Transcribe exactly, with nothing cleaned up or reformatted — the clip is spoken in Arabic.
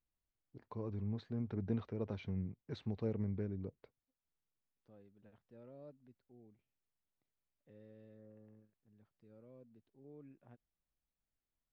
القائد المسلم، انت بتديني اختيارات عشان اسمه طاير من بالي دلوقتي. طيب الاختيارات بتقول آه الاختيارات بتقول